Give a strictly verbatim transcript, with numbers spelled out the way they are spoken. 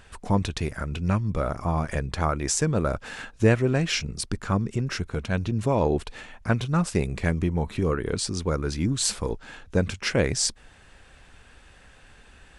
If quantity and number are entirely similar, their relations become intricate and involved, and nothing can be more curious as well as useful than to trace